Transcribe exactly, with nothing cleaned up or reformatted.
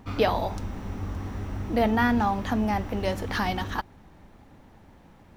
เดี๋ยวเดือนหน้าน้องทำงานเป็นเดือนสุดท้ายนะคะ